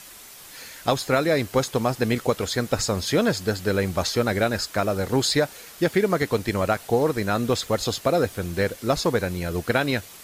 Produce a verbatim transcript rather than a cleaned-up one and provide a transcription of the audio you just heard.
Australia ha impuesto más de mil cuatrocientas sanciones desde la invasión a gran escala de Rusia y afirma que continuará coordinando esfuerzos para defender la soberanía de Ucrania.